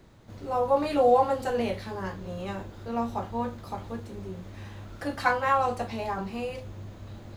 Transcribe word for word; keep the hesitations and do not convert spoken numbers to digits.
เราก็ไม่รู้ว่ามันจะเลทขนาดนี้อ่ะคือเราขอโทษขอโทษจริงๆคือครั้งหน้าเราจะพยายามให้